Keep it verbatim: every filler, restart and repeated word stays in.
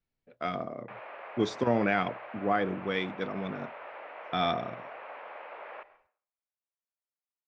uh, was thrown out right away that I want to uh,